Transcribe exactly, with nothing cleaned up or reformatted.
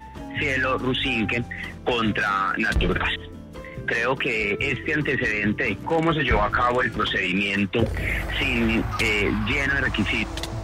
Cielo Rusinque contra Naturgas. Creo que este antecedente de cómo se llevó a cabo el procedimiento sin eh, lleno de requisitos